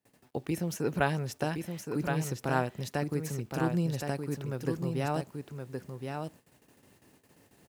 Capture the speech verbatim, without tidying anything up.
Опитвам се да правя неща, да които правя ми се неща, правят. Неща, които, които са ми трудни, неща, които ме вдъхновяват, които ме вдъхновяват.